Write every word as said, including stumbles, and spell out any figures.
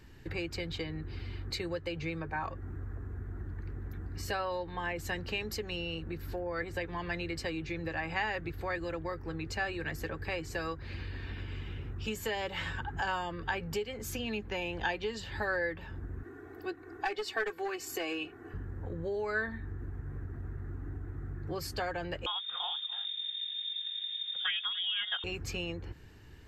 pay attention to what they dream about. So my son came to me before. He's like, Mom, I need to tell you a dream that I had before I go to work. Let me tell you. And I said, okay. So he said, um, I didn't see anything. I just heard, I just heard a voice say, war will start on the eighteenth